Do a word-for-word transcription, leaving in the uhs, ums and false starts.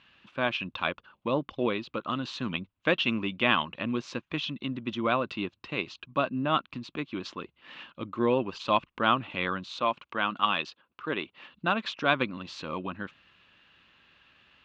fashion type, well poised but unassuming, fetchingly gowned, and with sufficient individuality of taste, but not conspicuously. A girl with soft brown hair and soft brown eyes, pretty, not extravagantly so when her